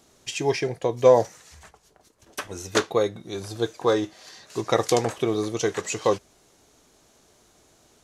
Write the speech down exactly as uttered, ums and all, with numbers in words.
Mieściło się to do zwykłej, zwykłego kartonu, w którym zazwyczaj to przychodzi.